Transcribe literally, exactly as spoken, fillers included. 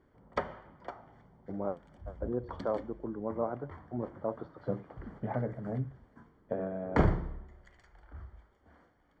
وما قدرتش تعرف ده كله مرة واحدة، عمرك ما تعرف تستقر. في حاجة كمان آه